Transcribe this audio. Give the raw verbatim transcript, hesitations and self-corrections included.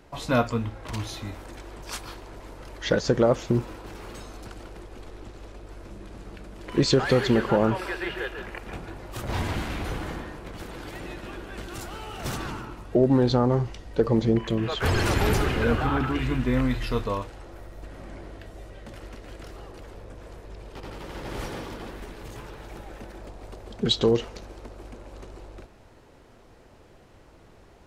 Snappen, du Pussy. Scheiße gelaufen. Ich suche dort mit Korn. Oben ist einer, der kommt hinter uns. Ja, komm durch und dem ist schon da. Ist tot.